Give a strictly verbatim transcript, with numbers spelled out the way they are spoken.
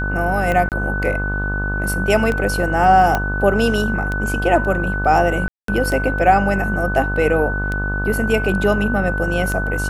¿no? Era como que me sentía muy presionada por mí misma, ni siquiera por mis padres. Yo sé que esperaban buenas notas, pero yo sentía que yo misma me ponía esa presión.